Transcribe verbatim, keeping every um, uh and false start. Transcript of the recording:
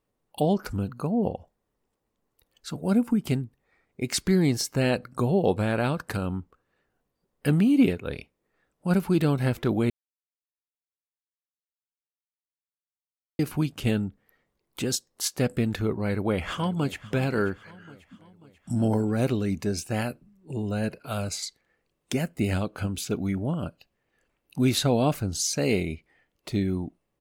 ultimate goal. So what if we can experience that goal, that outcome, immediately? What if we don't have to wait? If we can just step into it right away, how much better, more readily does that let us get the outcomes that we want? We so often say to